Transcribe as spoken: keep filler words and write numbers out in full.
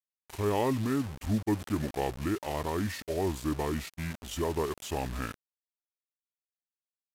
خیال میں دھروپد کے مقابلے آرائش اور زیبائش کی زیادہ اقسام ہیں۔